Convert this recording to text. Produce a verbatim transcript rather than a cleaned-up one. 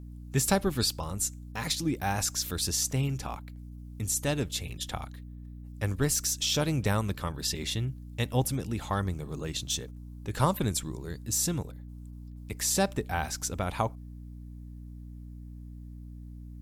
This type of response actually asks for sustained talk instead of change talk, and risks shutting down the conversation and ultimately harming the relationship. The confidence ruler is similar, except it asks about how